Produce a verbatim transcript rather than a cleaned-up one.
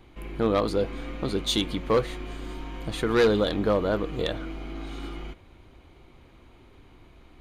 Oh, that was a that was a cheeky push. I should really let him go there, but yeah.